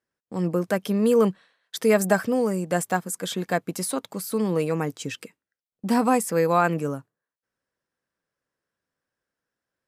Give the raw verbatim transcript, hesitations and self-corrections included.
Он был таким милым, что я вздохнула и, достав из кошелька пятисотку, сунула ее мальчишке. «Давай своего ангела».